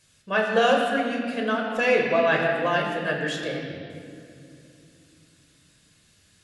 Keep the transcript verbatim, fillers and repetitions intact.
My love for you cannot fade while I have life and understanding.